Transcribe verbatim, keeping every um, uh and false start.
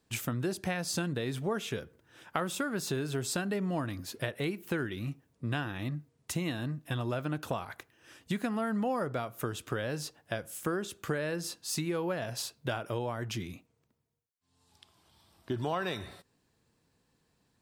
From this past Sunday's worship. Our services are Sunday mornings at eight thirty, nine, ten, and eleven o'clock. You can learn more about First Pres at first pres cos dot org. Good morning.